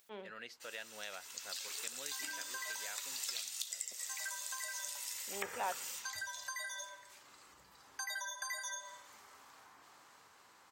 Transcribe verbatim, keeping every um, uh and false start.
mm. en una historia nueva. O sea, ¿por qué modificar lo que ya funciona? ¿Sabes? Mm, claro.